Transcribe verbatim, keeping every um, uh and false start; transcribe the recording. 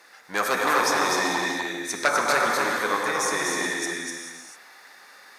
Mais en fait, non, c'est, c'est, c'est pas comme ça qu'il faut les présenter, c'est... c'est, c'est